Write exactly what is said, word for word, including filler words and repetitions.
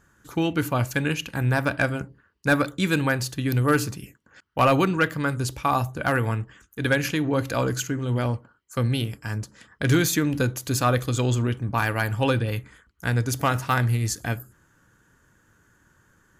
School before I finished and never ever, never even went to university. While I wouldn't recommend this path to everyone, it eventually worked out extremely well for me, and I do assume that this article is also written by Ryan Holiday, and at this point in time he's a